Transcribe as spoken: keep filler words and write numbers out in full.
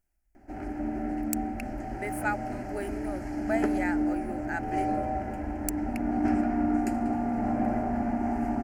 Befakumbuenyo kpaya oyo ablenyo.